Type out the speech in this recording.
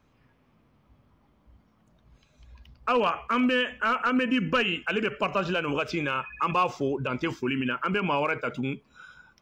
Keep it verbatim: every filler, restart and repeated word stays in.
awa ambe amedi bayi ale be partage la no wakatina amba fo dante foli mina ambe ma wara tatu